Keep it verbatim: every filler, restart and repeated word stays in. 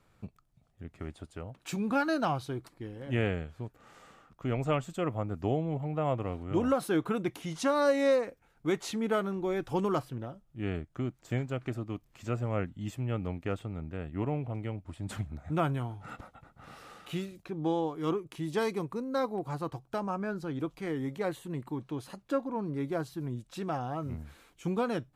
이렇게 외쳤죠. 중간에 나왔어요, 그게. 예. 그래서 그 영상을 실제로 봤는데 너무 황당하더라고요. 놀랐어요. 그런데 기자의 외침이라는 거에 더 놀랐습니다. 예. 그 진행자께서도 기자 생활 이십 년 넘게 하셨는데 이런 광경 보신 적 있나요? 아니요. 기, 그 뭐, 여러, 기자회견 끝나고 가서 덕담하면서 이렇게 얘기할 수는 있고 또 사적으로는 얘기할 수는 있지만 음. 중간에